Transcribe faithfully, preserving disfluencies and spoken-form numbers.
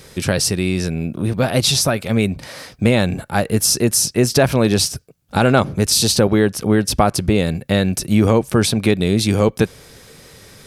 Tri-Cities, and we, but it's just like, I mean, man, I, it's it's it's definitely just, I don't know, it's just a weird weird spot to be in, and you hope for some good news. You hope that